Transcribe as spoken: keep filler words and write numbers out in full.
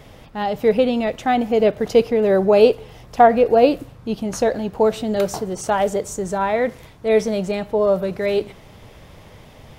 Uh, if you're hitting or trying to hit a particular weight, target weight, you can certainly portion those to the size that's desired. There's an example of a great